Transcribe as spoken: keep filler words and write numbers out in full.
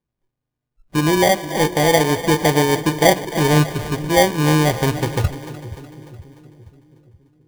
Simula eta era guztietako botikak erantzun zizkidan min agentziak.